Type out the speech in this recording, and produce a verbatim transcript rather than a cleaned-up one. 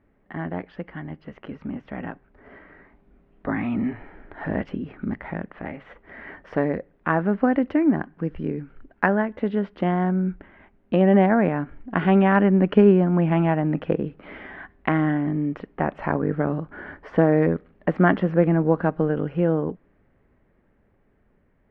And it actually kind of just gives me a straight up brain hurty McHurt face. So I've avoided doing that with you. I like to just jam in an area. I hang out in the key and we hang out in the key. And that's how we roll. So as much as we're going to walk up a little hill,